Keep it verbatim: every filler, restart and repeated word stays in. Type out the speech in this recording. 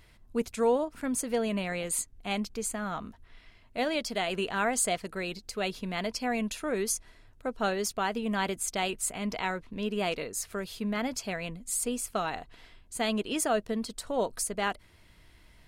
withdraw from civilian areas and disarm. Earlier today, the R S F agreed to a humanitarian truce proposed by the United States and Arab mediators for a humanitarian ceasefire, saying it is open to talks about